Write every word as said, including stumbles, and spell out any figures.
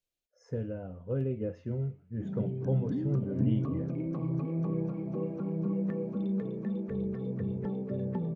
C'est la relégation jusqu'en Promotion de Ligue.